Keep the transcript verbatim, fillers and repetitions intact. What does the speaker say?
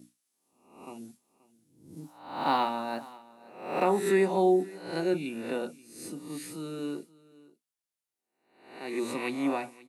啊，到最后那个女的是不是啊有什么意外？